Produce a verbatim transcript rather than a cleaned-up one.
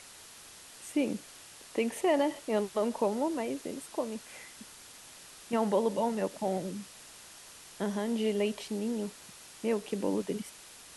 Sim, tem que ser, né? Eu não como, mas eles comem. E é um bolo bom, meu, com aham, de leite ninho. Meu, que bolo delicioso.